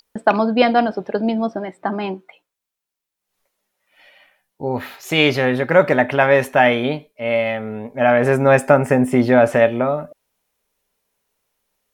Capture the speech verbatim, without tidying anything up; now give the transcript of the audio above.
estamos viendo a nosotros mismos honestamente. Uf, sí, yo, yo creo que la clave está ahí, eh, pero a veces no es tan sencillo hacerlo.